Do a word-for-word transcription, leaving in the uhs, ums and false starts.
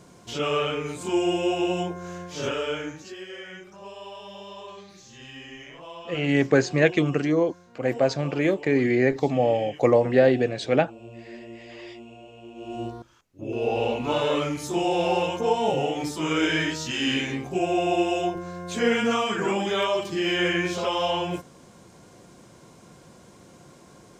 神速神健康eh, pues mira que un río, por ahí pasa un río que divide como Colombia y Venezuela. 我们所共虽辛苦，却能荣耀天上。